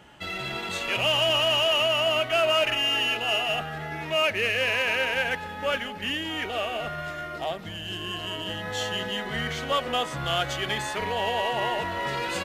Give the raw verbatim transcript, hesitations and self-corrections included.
Вчера говорила, навек полюбила, а нынче не вышла в назначенный срок.